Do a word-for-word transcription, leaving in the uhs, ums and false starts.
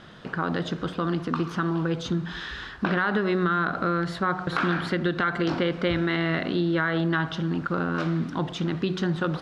kao da će poslovnice biti samo u većim gradovima. Svakako smo se dotakli i te teme i ja i načelnik općine Pičan, s obzirom